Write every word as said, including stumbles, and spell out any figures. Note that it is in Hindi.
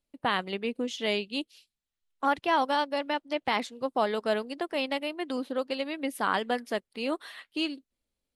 फैमिली भी खुश रहेगी। और क्या होगा, अगर मैं अपने पैशन को फॉलो करूंगी तो कहीं ना कहीं मैं दूसरों के लिए भी मिसाल बन सकती हूँ कि